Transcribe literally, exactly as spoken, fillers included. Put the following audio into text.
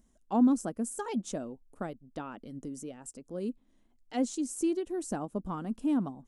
Almost like a sideshow, cried Dot enthusiastically, as she seated herself upon a camel.